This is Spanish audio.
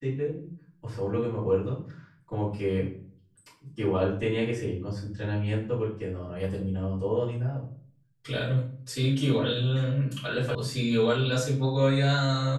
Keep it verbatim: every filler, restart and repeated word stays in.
Chile, o según lo que me acuerdo, como que, que igual tenía que seguir con su entrenamiento porque no, no había terminado todo ni nada. Claro, sí, que igual, igual le faltó. Sí, igual hace poco había